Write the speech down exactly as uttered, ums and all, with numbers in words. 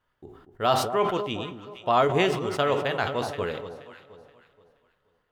ৰাষ্ট্ৰপতি পাৰভেজ মুছাৰফে নাকচ কৰে।